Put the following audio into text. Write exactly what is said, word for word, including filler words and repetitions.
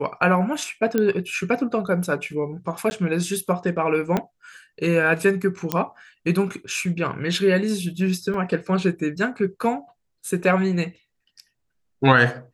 Ouais, alors moi, je suis pas tout, je suis pas tout le temps comme ça, tu vois. Parfois, je me laisse juste porter par le vent et euh, advienne que pourra. Et donc, je suis bien. Mais je réalise ju- justement à quel point j'étais bien que quand c'est terminé. Ouais.